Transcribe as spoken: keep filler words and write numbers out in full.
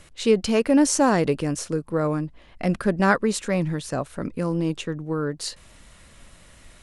She had taken a side against Luke Rowan and could not restrain herself from ill-natured words.